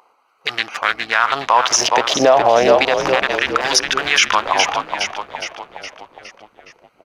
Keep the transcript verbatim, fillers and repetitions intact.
In den Folgejahren baute sich Bettina Heu wieder für den großen Turniersport auf.